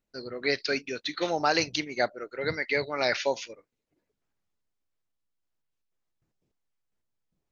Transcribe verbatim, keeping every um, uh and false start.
Yo creo que estoy, yo estoy como mal en química, pero creo que me quedo con la de fósforo.